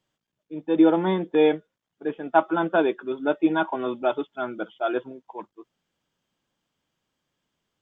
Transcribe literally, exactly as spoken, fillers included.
Interiormente presenta planta de cruz latina con los brazos transversales muy cortos.